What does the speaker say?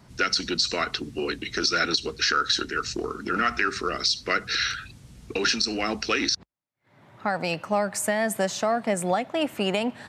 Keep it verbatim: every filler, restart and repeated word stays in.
that's a good spot to avoid, because that is what the sharks are there for. They're not there for us, but ocean's a wild place. Harvey Clark says the shark is likely feeding